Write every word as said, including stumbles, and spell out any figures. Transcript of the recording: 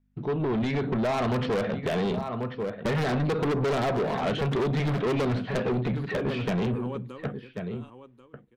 كله ليجا كلها على ماتش واحد يعني. احنا قاعدين ده كله بنلعبه علشان تقول تيجي بتقول لي انا استحق وتيجي ما تستحقش يعني ايه؟ هو ما الدوري تستحقش كده، يعني ايه؟ هو الدوري كده.